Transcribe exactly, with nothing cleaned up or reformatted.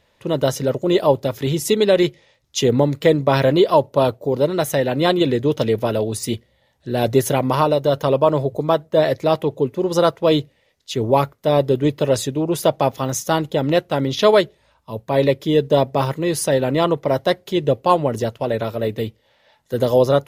تونه داسې لرغوني او تفریحي سیمې لري چې ممکن بهرني او په کوردننه سیلانیان یې لیدو ته لیواله اوسي. له دې سره مهاله د طالبانو حکومت د اطلاعات او کلتور وزارت وایي چې واک ته د دوی تر رسیدو وروسته په افغانستان کې امنیت تامین شوی او پایله کې د بهرنیو سیلانیانو پر راتګ کې د پام وړ زیاتوالی راغلی دی. د دغه وزارت